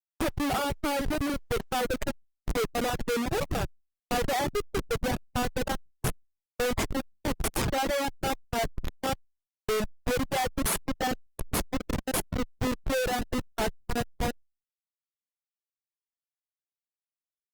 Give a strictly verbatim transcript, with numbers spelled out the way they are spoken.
Kapıyı ağaçlarda yoktur, fayda kapıyı falan deniyor ama fayda elbette de bir faydadan ölçüde istişare yapmak var. Geri geldiğinden bir öğrendiğim var.